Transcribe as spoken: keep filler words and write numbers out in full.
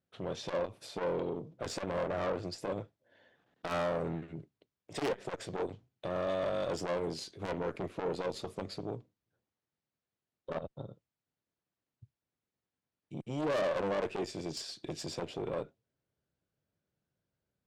for myself. So I set my own hours and stuff. Um, so yeah, flexible. Uh, as long as who I'm working for is also flexible. Uh, yeah, in a lot of cases, it's it's essentially that.